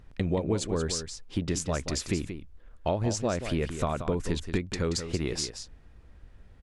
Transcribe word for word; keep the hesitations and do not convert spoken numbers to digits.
And what was worse, he disliked his feet. All his life he had thought both his big toes hideous.